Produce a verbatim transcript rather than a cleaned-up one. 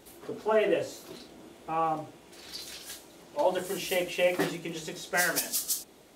to play this. Um, all different shake shakers, you can just experiment.